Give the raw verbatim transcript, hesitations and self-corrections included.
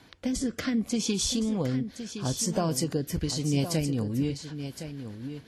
但是看这些新闻啊，知道这个，特别是在纽约，